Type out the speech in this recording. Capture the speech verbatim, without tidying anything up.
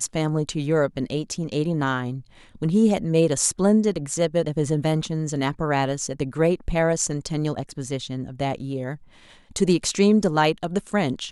family to Europe in eighteen eighty-nine, when he had made a splendid exhibit of his inventions and apparatus at the great Paris Centennial Exposition of that year, to the extreme delight of the French,